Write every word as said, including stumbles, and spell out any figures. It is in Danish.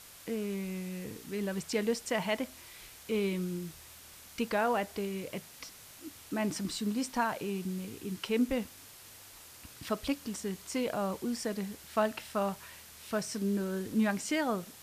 øh, eller hvis de har lyst til at have det. Øh, det gør jo, at, øh, at man som journalist har en, en kæmpe forpligtelse til at udsætte folk for, for sådan noget nuanceret